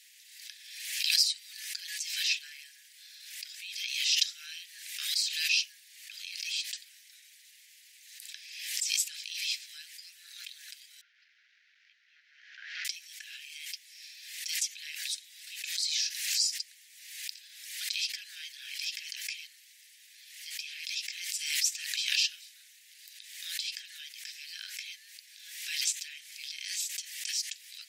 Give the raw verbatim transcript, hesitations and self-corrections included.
Illusionen können sie verschleiern, doch weder ihr Strahlen, Auslöschen noch ihr Licht trüben. Sie ist auf ewig vollkommen und unberührt. Dinge geheilt, denn sie bleiben so, wie du sie schufst. Und ich kann meine Heiligkeit erkennen, denn die Heiligkeit selbst hat mich erschaffen. Und ich kann meine Quelle erkennen, weil es dein Wille ist, dass du